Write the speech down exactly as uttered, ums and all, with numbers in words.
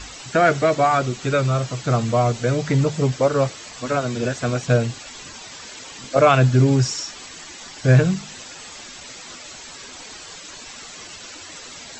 نستوعب بقى بعض وكده ونعرف أكتر عن بعض، بقى ممكن نخرج بره بره عن المدرسة مثلا، بره عن الدروس، فاهم؟